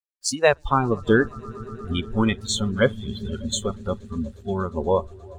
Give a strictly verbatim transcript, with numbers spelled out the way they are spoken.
See that pile of dirt? And he pointed to some refuse that had been swept up from the floor of the loft.